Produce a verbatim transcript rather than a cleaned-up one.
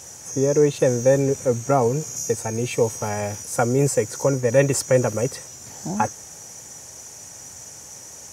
Yellowish and then uh, brown. It's an issue of uh, some insects called the Lendispendamite. Mm-hmm.